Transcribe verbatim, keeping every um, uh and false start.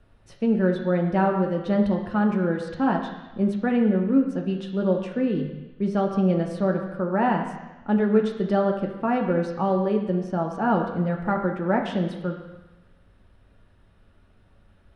Its fingers were endowed with a gentle conjurer's touch in spreading the roots of each little tree, resulting in a sort of caress under which the delicate fibers all laid themselves out in their proper directions for